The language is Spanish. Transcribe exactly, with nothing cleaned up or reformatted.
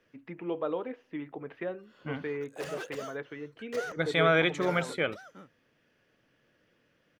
títulos valores, civil comercial, no sé cómo se llamará eso hoy en Chile. Se llama derecho comercial.